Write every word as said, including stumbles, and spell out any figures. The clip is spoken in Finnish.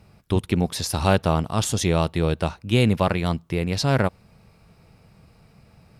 Tutkimuksessa haetaan assosiaatioita geenivarianttien ja saira-